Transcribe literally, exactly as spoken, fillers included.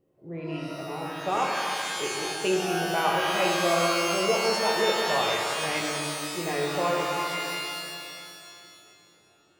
really, but it, it thinking about, okay, well, well, what does that look like when, you know, if I